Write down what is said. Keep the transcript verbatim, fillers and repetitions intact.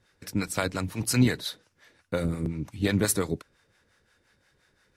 eine Zeit lang funktioniert, ähm, hier in Westeuropa.